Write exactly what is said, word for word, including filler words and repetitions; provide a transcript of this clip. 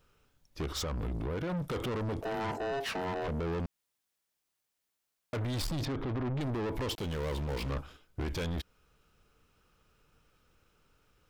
тех самых дворян, которым это было. Объяснить это другим было просто невозможно, ведь они